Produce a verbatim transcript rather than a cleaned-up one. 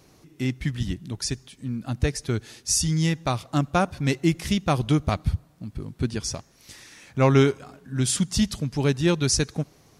et publié. Donc c'est une, un texte signé par un pape, mais écrit par deux papes. On peut, on peut dire ça. Alors le, le sous-titre, on pourrait dire, de cette